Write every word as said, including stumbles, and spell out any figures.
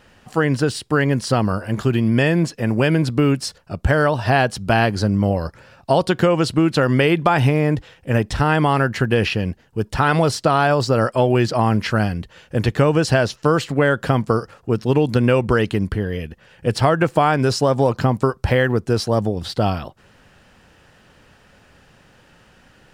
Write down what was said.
Offerings this spring and summer, including men's and women's boots, apparel, hats, bags, and more. Altacovis boots are made by hand in a time-honored tradition with timeless styles that are always on trend. And Tecovas has first wear comfort with little to no break-in period. It's hard to find this level of comfort paired with this level of style.